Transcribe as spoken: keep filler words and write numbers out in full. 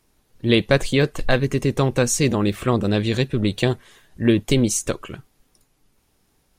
Les patriotes avaient été entassés dans les flancs d'un navire républicain, le Thémistocle.